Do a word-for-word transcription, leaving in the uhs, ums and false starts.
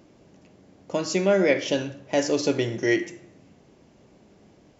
consumer reaction has also been great